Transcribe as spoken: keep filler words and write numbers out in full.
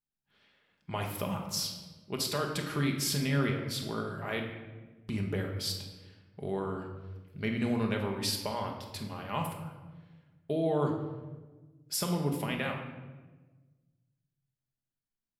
My thoughts would start to create scenarios where I'd be embarrassed, or maybe no one would ever respond to my offer, or someone would find out.